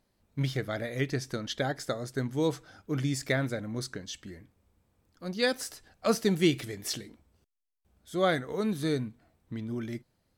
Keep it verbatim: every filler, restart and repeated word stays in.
Michel war der Älteste und Stärkste aus dem Wurf und ließ gern seine Muskeln spielen. »Und jetzt aus dem Weg, Winzling!« »So ein Unsinn!« Minou legte